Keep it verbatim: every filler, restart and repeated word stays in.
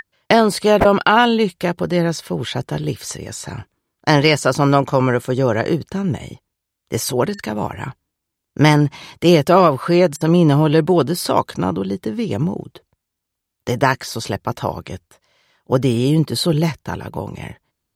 önskar jag dem all lycka på deras fortsatta livsresa. En resa som de kommer att få göra utan mig. Det är så det ska vara. Men det är ett avsked som innehåller både saknad och lite vemod. Det är dags att släppa taget. Och det är ju inte så lätt alla gånger.